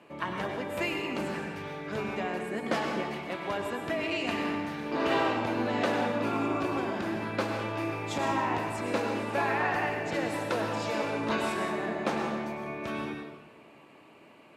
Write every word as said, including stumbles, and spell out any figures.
I know it seems, who doesn't love you? It wasn't me. Lonely room, try to find just what you're missing.